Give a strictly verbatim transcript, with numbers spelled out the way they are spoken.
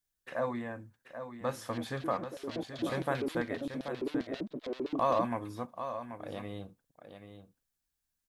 قوي يعني. بس فمش هينفع بس فمش مش هينفع هينفع نتفاجئ. مش هينفع نتفاجئ. اه اه ما بالظبط. اه اه ما بالظبط يعني. يعني